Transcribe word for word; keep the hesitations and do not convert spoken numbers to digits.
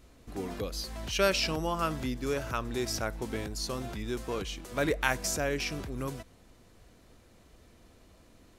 گرگاست. شاید شما هم ویدیو حمله سگ‌ها به انسان دیده باشید، ولی اکثرشون اونا